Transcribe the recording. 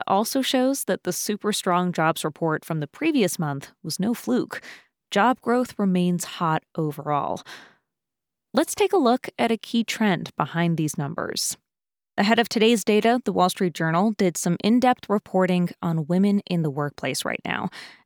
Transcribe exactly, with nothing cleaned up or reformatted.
also shows that the super strong jobs report from the previous month was no fluke. Job growth remains hot overall. Let's take a look at a key trend behind these numbers. Ahead of today's data, the Wall Street Journal did some in-depth reporting on women in the workplace right now.